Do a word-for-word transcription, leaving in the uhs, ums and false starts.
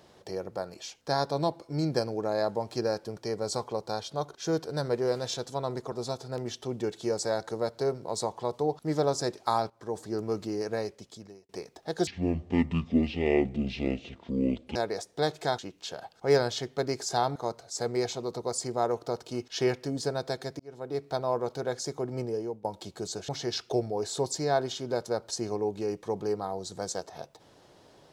térben is. Tehát a nap minden órájában ki lehetünk téve zaklatásnak, sőt nem egy olyan eset van, amikor az adat nem is tudja, hogy ki az elkövető, az zaklató, mivel az egy álprofil mögé rejti kilétét. Eközben pedig az áldozatról terjeszt pletykák, itt se. A jelenség pedig számokat, személyes adatokat szivárogtat ki, sértő üzeneteket ír, vagy éppen arra törekszik, hogy minél jobban kiközös. Most és komoly szociális, illetve pszichológiai problémához vezethet.